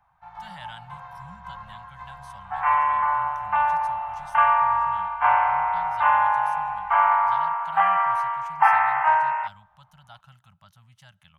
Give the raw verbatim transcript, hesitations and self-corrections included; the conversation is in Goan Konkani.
त्या हेरांनी खून तज्ञांकडल्यान सल्लो घेतलो पूण खुनाची चवकशी सुरू करूंक ना आनी कोर्टाक जबानाचेर सोडलो जाल्यार क्रायम प्रोसिक्युशन सेवेन ताचेर आरोपपत्र दाखल करपाचो विचार केलो.